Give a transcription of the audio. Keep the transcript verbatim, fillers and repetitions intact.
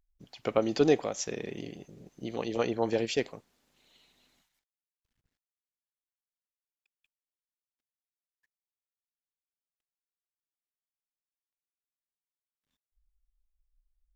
Tu peux pas mitonner, quoi. C'est, ils, ils vont, ils vont, ils vont vérifier, quoi.